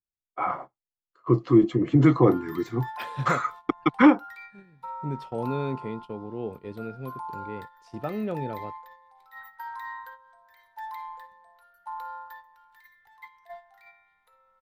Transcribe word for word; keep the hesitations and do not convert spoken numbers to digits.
아, 그것도 좀 힘들 것 같네요. 그죠? 근데 저는 개인적으로 예전에 생각했던 게 지방령이라고 하...